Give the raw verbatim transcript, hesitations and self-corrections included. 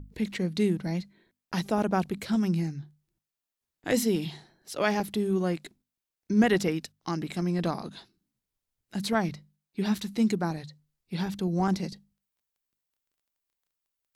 Picture of dude, right? I thought about becoming him. I see. So I have to, like, meditate on becoming a dog. That's right. You have to think about it. You have to want it.